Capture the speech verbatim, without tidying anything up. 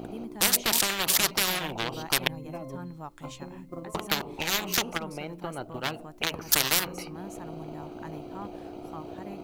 Suplemento natural excelente.